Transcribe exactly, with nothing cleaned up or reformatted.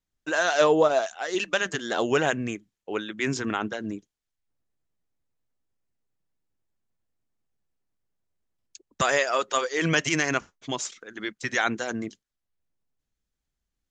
لا، هو ايه البلد اللي اولها النيل او اللي بينزل من عندها النيل؟ طيب، أو طب ايه المدينة هنا في مصر اللي بيبتدي عندها النيل؟